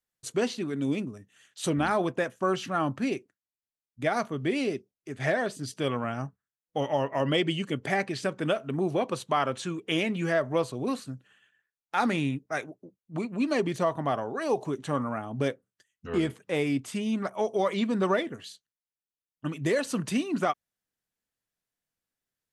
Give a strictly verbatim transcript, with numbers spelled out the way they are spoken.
especially with New England. So now with that first round pick, God forbid if Harrison's still around, or, or or maybe you can package something up to move up a spot or two, and you have Russell Wilson. I mean, like we, we may be talking about a real quick turnaround, but right. if a team or, or even the Raiders, I mean, there's some teams out